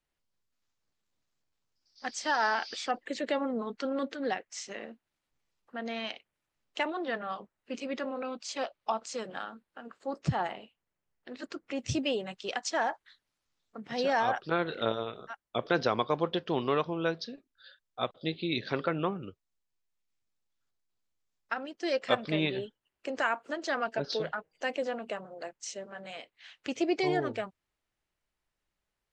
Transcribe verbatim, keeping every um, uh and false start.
আচ্ছা, সবকিছু কেমন নতুন নতুন লাগছে। মানে কেমন যেন পৃথিবীটা মনে হচ্ছে অচেনা। মানে কোথায়? এটা তো পৃথিবী নাকি? আচ্ছা আচ্ছা, ভাইয়া। আপনার আহ আ- আপনার জামা কাপড়টা একটু অন্যরকম লাগছে। আপনি কি এখানকার নন? আমি তো আপনি এখানকারই, কিন্তু আপনার জামা আচ্ছা। কাপড় আপনাকে যেন কেমন লাগছে। মানে পৃথিবীটাই যেন ও, কেমন।